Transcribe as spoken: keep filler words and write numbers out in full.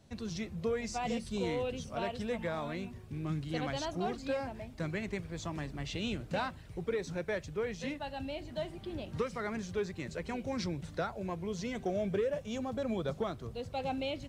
de dois mil e quinhentos. Olha que legal, tamanhos. Hein? Manguinha mais curta. Também. também tem para o pessoal mais, mais cheinho, tá? Sim. O preço, repete, dois de... Dois pagamentos de dois mil e quinhentos. Dois pagamentos de dois mil e quinhentos. Aqui é um conjunto, tá? Uma blusinha com ombreira e uma bermuda. Quanto? Dois pagamentos de